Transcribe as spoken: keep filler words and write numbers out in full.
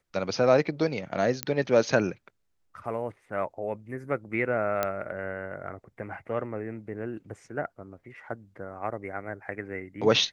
ده انا بسهل عليك الدنيا، انا عايز الدنيا تبقى اسهل لك. خلاص، هو بنسبة كبيرة. آه، أنا كنت محتار ما بين بلال، بس لأ، مفيش حد عربي عمل حاجة زي هو دي.